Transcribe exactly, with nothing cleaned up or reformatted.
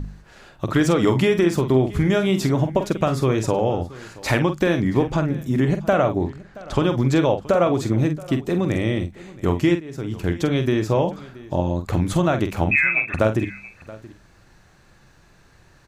그래서 여기에 대해서도 분명히 지금 헌법재판소에서 잘못된 위법한 일을 했다라고 전혀 문제가 없다라고 지금 했기 때문에 여기에 대해서 이 결정에 대해서 어, 겸손하게 겸 받아들이